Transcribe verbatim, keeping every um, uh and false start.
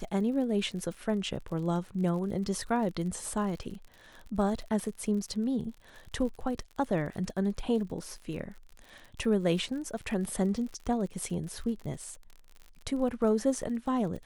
to any relations of friendship or love known and described in society, but, as it seems to me, to a quite other and unattainable sphere, to relations of transcendent delicacy and sweetness, to what roses and violets